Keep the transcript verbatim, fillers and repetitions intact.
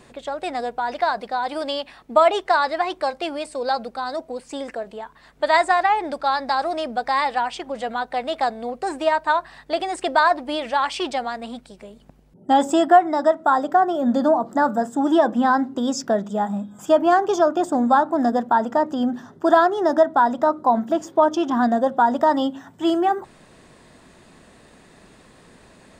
के चलते नगरपालिका अधिकारियों ने बड़ी कार्यवाही करते हुए सोलह दुकानों को सील कर दिया। बताया जा रहा है इन दुकानदारों ने बकाया राशि को जमा करने का नोटिस दिया था, लेकिन इसके बाद भी राशि जमा नहीं की गई। नरसिंहगढ़ नगर पालिका ने इन दिनों अपना वसूली अभियान तेज कर दिया है। इसी अभियान के चलते सोमवार को नगर पालिका टीम पुरानी नगर पालिका कॉम्प्लेक्स पहुंची, जहां नगर पालिका ने प्रीमियम